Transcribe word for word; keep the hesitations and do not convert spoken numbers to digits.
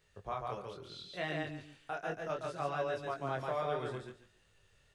apocalypses. And I, I, I'll just, I'll, I'll, my, my father was